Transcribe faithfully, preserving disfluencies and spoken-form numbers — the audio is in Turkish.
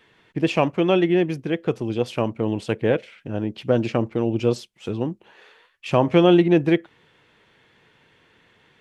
Bir de Şampiyonlar Ligi'ne biz direkt katılacağız şampiyon olursak eğer. Yani ki bence şampiyon olacağız bu sezon. Şampiyonlar Ligi'ne direkt